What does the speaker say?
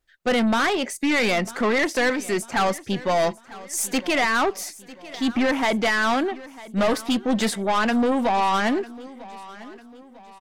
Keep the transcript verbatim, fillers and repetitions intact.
But in my experience, career services tells people, stick it out, keep your head down. Most people just want to move on.